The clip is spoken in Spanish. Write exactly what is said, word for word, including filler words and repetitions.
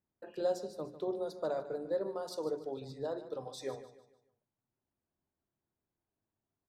Clases nocturnas para aprender más sobre publicidad y promoción.